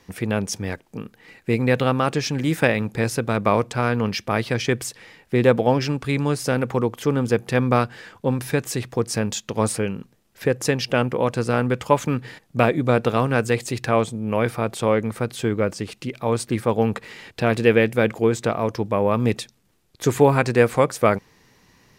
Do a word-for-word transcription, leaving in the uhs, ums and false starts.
Finanzmärkten. Wegen der dramatischen Lieferengpässe bei Bauteilen und Speicherchips will der Branchenprimus seine Produktion im September um vierzig Prozent drosseln. vierzehn Standorte seien betroffen. Bei über dreihundertsechzigtausend Neufahrzeugen verzögert sich die Auslieferung, teilte der weltweit größte Autobauer mit. Zuvor hatte der Volkswagen